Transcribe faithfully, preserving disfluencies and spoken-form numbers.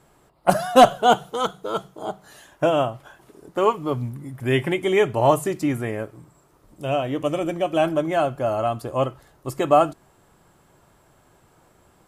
हाँ, तो देखने के लिए बहुत सी चीज़ें हैं। हाँ, ये पंद्रह दिन का प्लान बन गया आपका आराम से। और उसके बाद